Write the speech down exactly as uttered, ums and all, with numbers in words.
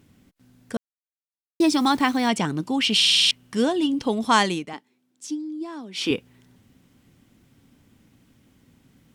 今天熊猫太后要讲的故事是格林童话里的金钥匙。